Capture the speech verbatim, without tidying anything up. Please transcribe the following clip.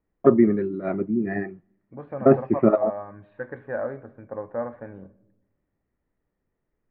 غربي من المدينة يعني. بص انا بس ف بصراحه مش فاكر فيها قوي، بس انت لو تعرف يعني